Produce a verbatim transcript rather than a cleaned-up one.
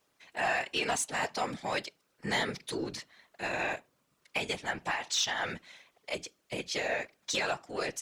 Én azt látom, hogy nem tud egyetlen párt sem egy, egy kialakult